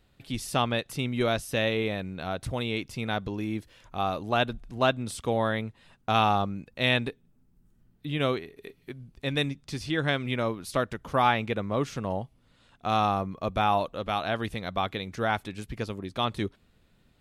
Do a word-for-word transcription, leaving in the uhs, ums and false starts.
Nike Summit, Team U S A, and uh, twenty eighteen, I believe, uh, led led in scoring, um, and you know, and then to hear him, you know, start to cry and get emotional um, about about everything, about getting drafted just because of what he's gone to.